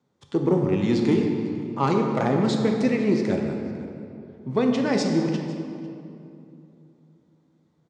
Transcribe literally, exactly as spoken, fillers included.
تہٕ برونٛہہ ریلیز گٔیہِ آیہِ پرائمس پٮ۪ٹھ تہِ ریلیز کرنہٕ وۄنۍ چھُنہٕ اَسہِ یہِ وٕچھِتھ